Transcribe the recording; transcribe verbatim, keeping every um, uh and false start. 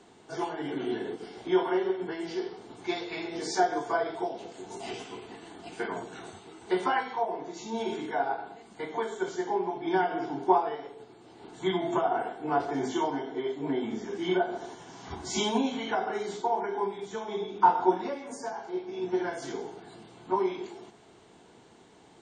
Io credo invece che è necessario fare i conti con questo fenomeno. E fare i conti significa, e questo è il secondo binario sul quale sviluppare un'attenzione e un'iniziativa, significa predisporre condizioni di accoglienza e di integrazione. Noi